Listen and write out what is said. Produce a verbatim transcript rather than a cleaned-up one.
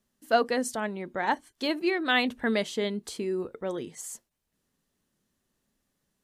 Focused on your breath, give your mind permission to release.